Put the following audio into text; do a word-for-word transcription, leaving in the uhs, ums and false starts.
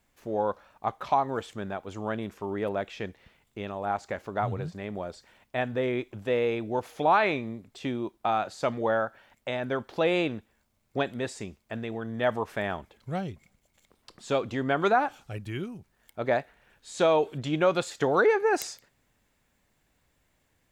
for a congressman that was running for re-election in Alaska. I forgot mm-hmm. what his name was. And they they were flying to uh, somewhere, and their plane went missing, and they were never found. Right. So, do you remember that? I do. Okay. So, do you know the story of this?